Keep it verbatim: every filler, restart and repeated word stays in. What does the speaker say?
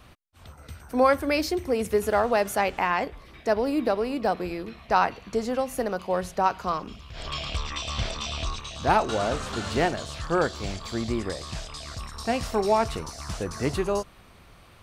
For more information, please visit our website at w w w dot digital cinema course dot com. That was the Genus Hurricane three D rig. Thanks for watching the Digital